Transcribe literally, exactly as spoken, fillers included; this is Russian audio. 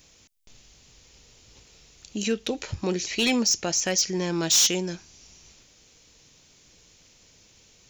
ютуб мультфильм спасательная машина